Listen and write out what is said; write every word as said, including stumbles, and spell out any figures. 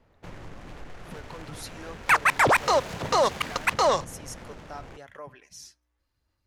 Fue conducido por el ingeniero Francisco Tapia Robles.